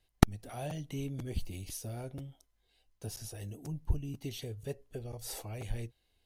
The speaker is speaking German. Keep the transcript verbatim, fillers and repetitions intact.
Mit all dem möchte ich sagen, dass es eine unpolitische Wettbewerbsfreiheit